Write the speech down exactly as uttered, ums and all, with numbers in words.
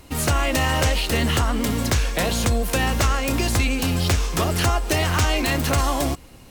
Seiner rechten Hand erschuf er dein Gesicht. Gott hatte einen Traum.